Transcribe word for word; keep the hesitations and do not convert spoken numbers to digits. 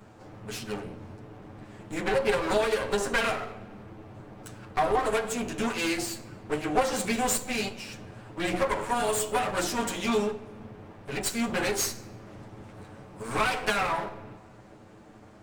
missionary. You may not be a lawyer, doesn't matter. I want what you to do is, when you watch this video speech, when you come across what I'm going to show to you in the next few minutes, write down